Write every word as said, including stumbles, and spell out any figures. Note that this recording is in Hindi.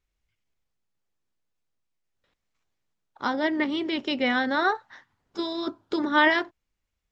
अगर नहीं लेके गया ना तो तुम्हारा